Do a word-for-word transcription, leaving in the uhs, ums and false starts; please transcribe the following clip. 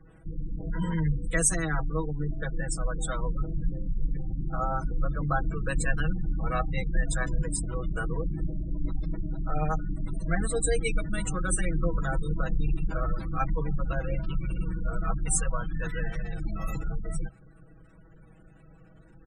कैसे हैं आप लोग? उम्मीद करते हैं सब अच्छा होगा। Welcome back to the channel और आप देख रहे हैं चैनल एक्सप्लोर द रोड। मैंने सोचा कि एक अपना एक छोटा सा इंट्रो बना दूं ताकि आ, आपको भी पता रहे कि आप किससे बात कर रहे हैं।